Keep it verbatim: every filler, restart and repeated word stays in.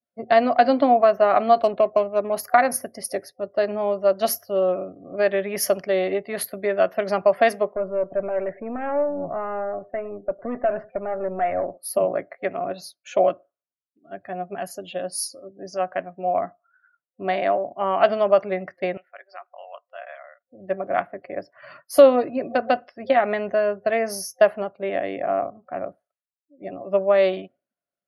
I know I don't know whether I'm not on top of the most current statistics, but I know that just uh, very recently it used to be that, for example, Facebook was a primarily female uh, thing, but Twitter is primarily male. So, like, you know, just short uh, kind of messages. These are kind of more male. Uh, I don't know about LinkedIn, for example, what their demographic is. So, but but yeah, I mean, the, there is definitely a uh, kind of, you know, the way